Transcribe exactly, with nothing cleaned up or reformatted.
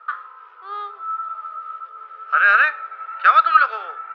अरे अरे क्या हुआ तुम लोगों को?